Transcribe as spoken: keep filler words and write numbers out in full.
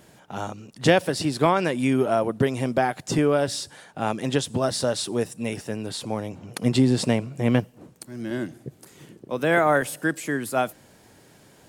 Um, Jeff, as he's gone, that you uh, would bring him back to us um, and just bless us with Nathan this morning. In Jesus' name, amen. Amen. Well, there are scriptures I've